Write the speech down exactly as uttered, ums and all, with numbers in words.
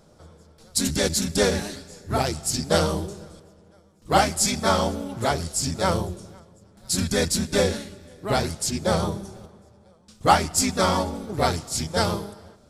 Today, today, right now. Right now, right now. Today, today, right now. Right now, right now.